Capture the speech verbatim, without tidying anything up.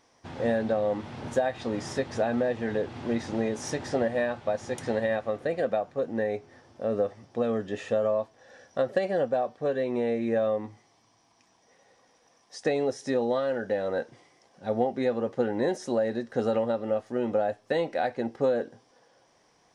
and um, it's actually six. I measured it recently. It's six and a half by six and a half. I'm thinking about putting a. Oh, the blower just shut off. I'm thinking about putting a um, stainless steel liner down it. I won't be able to put an insulated because I don't have enough room, but I think I can put